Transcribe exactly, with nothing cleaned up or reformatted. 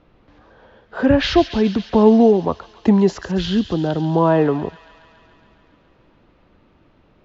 Хорошо, пойду поломок. Ты мне скажи по-нормальному.